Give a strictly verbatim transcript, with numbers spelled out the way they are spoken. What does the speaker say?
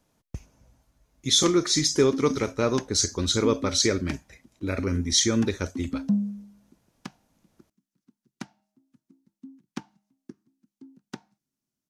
Y sólo existe otro tratado que se conserva parcialmente: la rendición de Játiva.